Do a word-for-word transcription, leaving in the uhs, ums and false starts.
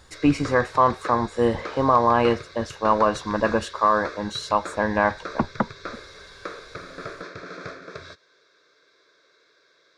Species are found from the Himalayas as well as Madagascar and southern Africa.